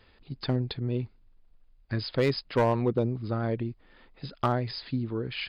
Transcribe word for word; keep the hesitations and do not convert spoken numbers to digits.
He turned to me, his face drawn with anxiety, his eyes feverish.